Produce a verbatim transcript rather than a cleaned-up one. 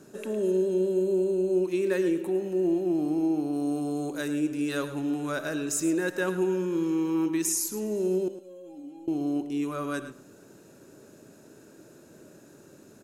إليكم أيديهم وألسنتهم بالسوء وود